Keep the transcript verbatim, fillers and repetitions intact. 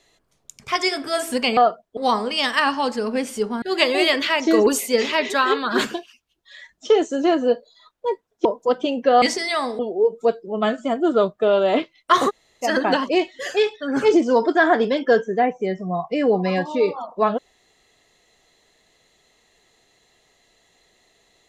他这个歌词感觉网恋爱好者会喜欢，就感觉有点太狗血太抓马。确实确实，那我我听歌也是那种我我我我蛮喜欢这首歌的哦，真的，因为因为因为其实我不知道它里面歌词在写什么，因为我没有去网